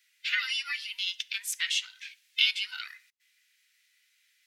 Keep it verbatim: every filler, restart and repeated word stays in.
how you are unique and special, and you are.